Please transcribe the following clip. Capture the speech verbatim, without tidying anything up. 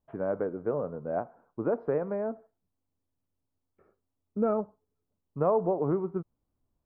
I bet the villain in that. Was that Sandman? No. No? What? Who was the